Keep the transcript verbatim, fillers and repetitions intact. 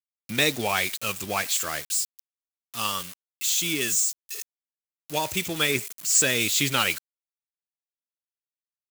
Meg White of the White Stripes. Um, she is, while people may say she's not a